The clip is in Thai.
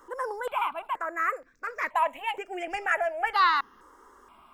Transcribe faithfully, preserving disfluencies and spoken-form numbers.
ทำไมมึงไม่แดกไปตั้งแต่ตอนนั้นตั้งแต่ตอนเที่ยงที่กูยังไม่มาเลยมึงไม่แดก